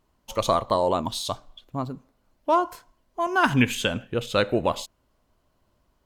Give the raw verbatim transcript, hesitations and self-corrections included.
roskasaarta olemassa. Sitten mä oon se, what? Mä oon nähnyt sen jossain kuvassa.